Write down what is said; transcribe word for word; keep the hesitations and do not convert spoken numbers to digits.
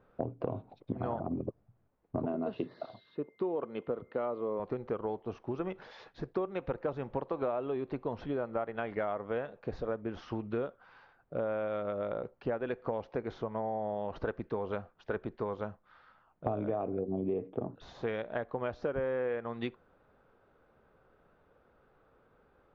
molto, No. ma non è una Comunque, città. se torni per caso, ti ho interrotto, scusami, se torni per caso in Portogallo, io ti consiglio di andare in Algarve, che sarebbe il sud, eh, che ha delle coste che sono strepitose, strepitose. Eh, Algarve, mi hai detto. se è come essere, non dico